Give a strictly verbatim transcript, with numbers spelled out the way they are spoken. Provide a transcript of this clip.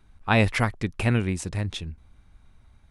I attracted Kennedy's attention.